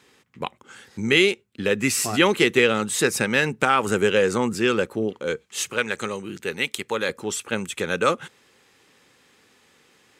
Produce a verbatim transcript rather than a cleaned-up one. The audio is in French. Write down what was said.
Bon. Mais la décision ouais. qui a été rendue cette semaine par, vous avez raison de dire, la Cour euh, suprême de la Colombie-Britannique, qui n'est pas la Cour suprême du Canada,